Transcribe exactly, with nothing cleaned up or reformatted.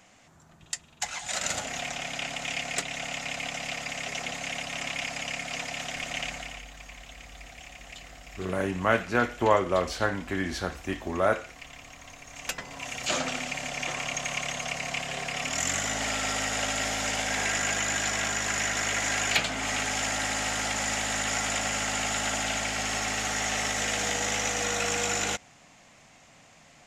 La imatge actual del Sant Crist articulat